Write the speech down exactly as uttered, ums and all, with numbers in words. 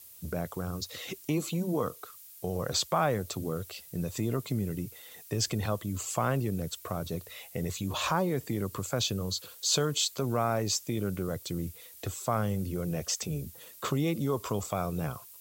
backgrounds. If you work or aspire to work in the theater community, this can help you find your next project. And if you hire theater professionals, search the Rise Theater Directory to find your next team. Create your profile now.